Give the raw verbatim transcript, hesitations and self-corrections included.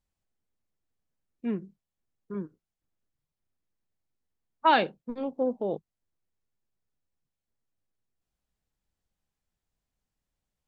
うん。うん。はい。ほうほうほ